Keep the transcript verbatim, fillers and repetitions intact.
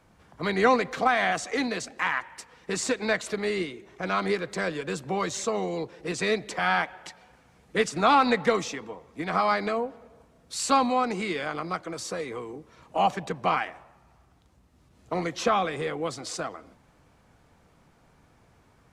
I mean, the only class in this act is sitting next to me, and I'm here to tell you, this boy's soul is intact. It's non-negotiable. You know how I know? Someone here, and I'm not gonna say who, offered to buy it. Only Charlie here wasn't selling.